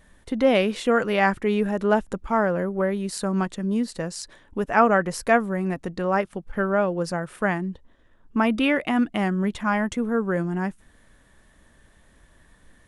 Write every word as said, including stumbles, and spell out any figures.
Today, shortly after you had left the parlor where you so much amused us, without our discovering that the delightful Perrault was our friend, my dear M M retired to her room, and I